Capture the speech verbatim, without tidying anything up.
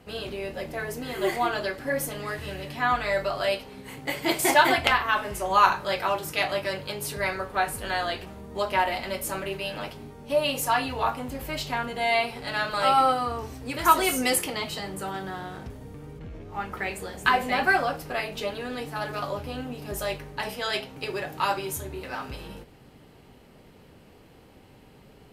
Me, dude, like there was me and like one other person working the counter, but like stuff like that happens a lot. Like I'll just get like an Instagram request and I like look at it and it's somebody being like, hey, saw you walking through Fishtown today, and I'm like, oh, you probably is... have missed connections on uh on Craigslist. I've think? never looked, but I genuinely thought about looking because like I feel like it would obviously be about me.